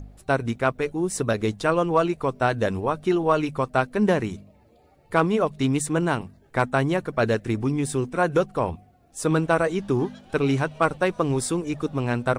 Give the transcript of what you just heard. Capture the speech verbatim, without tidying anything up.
daftar di K P U sebagai calon wali kota dan wakil wali kota Kendari. Kami optimis menang, katanya kepada tribun news ultra dot com. Sementara itu, terlihat partai pengusung ikut mengantar